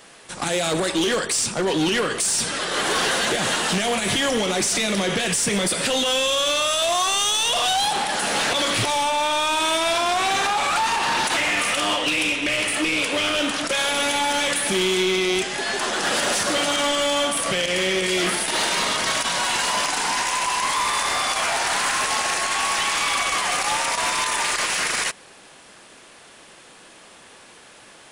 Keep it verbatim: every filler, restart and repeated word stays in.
I uh, write lyrics. I wrote lyrics. Yeah. Now when I hear one, I stand on my bed, sing myself, hello, I'm a car. It only makes me run backseat from space.